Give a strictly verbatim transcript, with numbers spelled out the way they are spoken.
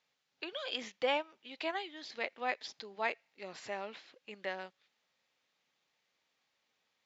you know it's damn you cannot use wet wipes to wipe yourself in the